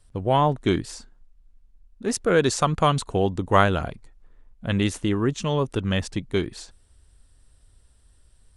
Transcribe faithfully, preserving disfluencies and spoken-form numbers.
The wild goose. This bird is sometimes called the greylag, and is the original of the domestic goose.